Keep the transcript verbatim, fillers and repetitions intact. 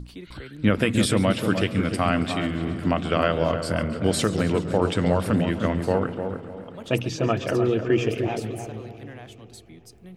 You know, thank you so much for taking the time to come on to Dialogues, and we'll certainly look forward to more from you going forward. Thank you so much. I really appreciate you having me.